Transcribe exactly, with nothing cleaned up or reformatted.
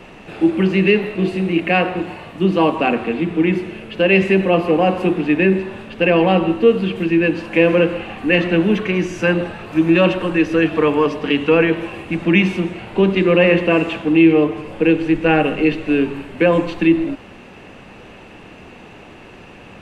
o Presidente do Sindicato dos Autarcas e, por isso, estarei sempre ao seu lado, senhor Presidente, estarei ao lado de todos os Presidentes de Câmara nesta busca incessante de melhores condições para o vosso território e, por isso, continuarei a estar disponível para visitar este belo distrito.